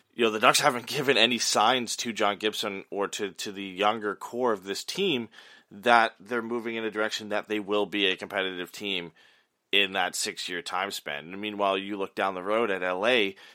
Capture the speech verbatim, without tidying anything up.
you know, the Ducks haven't given any signs to John Gibson or to, to the younger core of this team that they're moving in a direction that they will be a competitive team in that six-year time span. And meanwhile, you look down the road at L A,